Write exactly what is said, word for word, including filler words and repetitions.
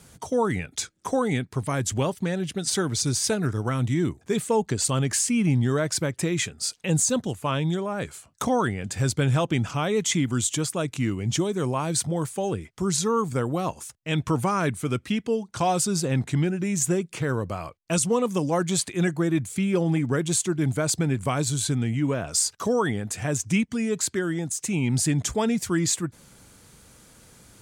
Corient. Corient provides wealth management services centered around you. They focus on exceeding your expectations and simplifying your life. Corient has been helping high achievers just like you enjoy their lives more fully, preserve their wealth, and provide for the people, causes, and communities they care about. As one of the largest integrated fee-only registered investment advisors in the U S, Corient has deeply experienced teams in twenty-three strategic